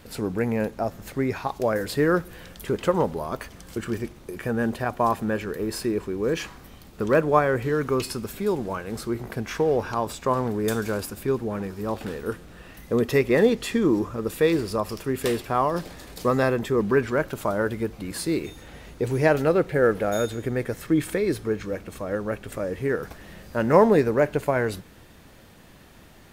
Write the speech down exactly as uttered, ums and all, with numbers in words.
So we're bringing out the three hot wires here to a terminal block, which we can then tap off and measure A C if we wish. The red wire here goes to the field winding, so we can control how strongly we energize the field winding of the alternator. And we take any two of the phases off the three-phase power, run that into a bridge rectifier to get D C. If we had another pair of diodes, we can make a three-phase bridge rectifier and rectify it here. Now normally the rectifiers